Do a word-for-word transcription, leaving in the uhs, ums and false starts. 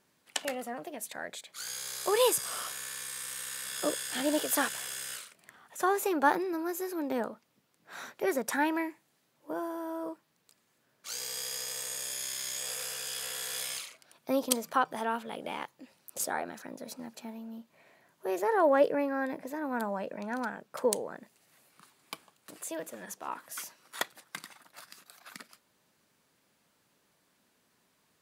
Here it is. I don't think it's charged. Oh, it is. Oh, how do you make it stop? It's all the same button. Then what's this one do? There's a timer. Whoa. And you can just pop that off like that. Sorry, my friends are Snapchatting me. Wait, is that a white ring on it? Because I don't want a white ring. I want a cool one. Let's see what's in this box.